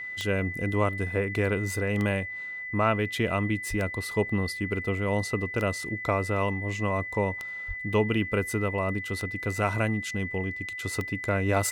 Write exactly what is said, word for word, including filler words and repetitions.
že Eduard Heger zrejme má väčšie ambície ako schopnosti, pretože on sa doteraz ukázal možno ako dobrý predseda vlády, čo sa týka zahraničnej politiky, čo sa týka jasného